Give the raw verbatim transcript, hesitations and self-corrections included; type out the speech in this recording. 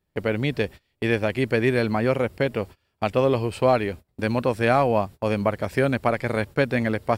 que permite, y desde aquí pedir el mayor respeto a todos los usuarios de motos de agua o de embarcaciones para que respeten el espacio